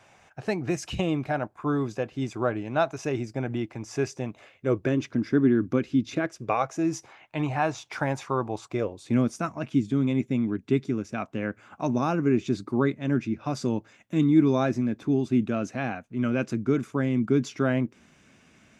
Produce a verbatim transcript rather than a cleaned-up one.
I think this game kind of proves that he's ready. And not to say he's going to be a consistent, you know, bench contributor, but he checks boxes and he has transferable skills. You know, it's not like he's doing anything ridiculous out there. A lot of it is just great energy, hustle, and utilizing the tools he does have. You know, that's a good frame, good strength.